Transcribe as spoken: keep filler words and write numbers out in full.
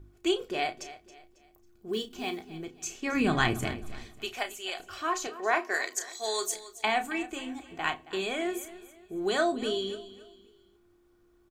think it, we can materialize it, because the Akashic Records holds everything that is, will be,